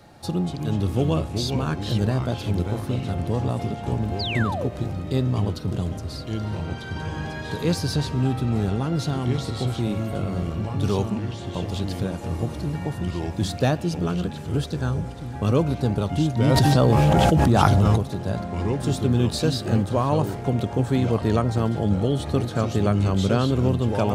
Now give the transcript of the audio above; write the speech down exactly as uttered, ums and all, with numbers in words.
En de volle smaak en de rijpheid van de koffie naar door laten komen in het kopje eenmaal het gebrand is. De eerste zes minuten moet je langzaam de koffie uh, drogen, want er zit vrij veel vocht in de koffie. Dus tijd is belangrijk, rustig aan, maar ook de temperatuur niet te fel opjagen in korte tijd. Tussen de minuut zes en twaalf komt de koffie, wordt die langzaam ontbolsterd, gaat die langzaam bruiner worden. Kan